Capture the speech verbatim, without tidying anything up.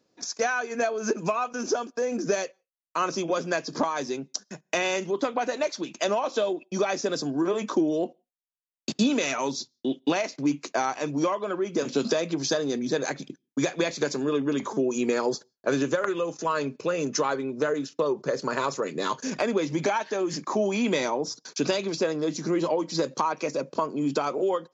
Scallion that was involved in some things that honestly wasn't that surprising. And we'll talk about that next week. And also, you guys sent us some really cool emails last week, uh, and we are going to read them. So thank you for sending them. You said actually, we got we actually got some really really cool emails. And there's a very low flying plane driving very slow past my house right now. Anyways, we got those cool emails. So thank you for sending those. You can reach always at podcast at punk news dot org.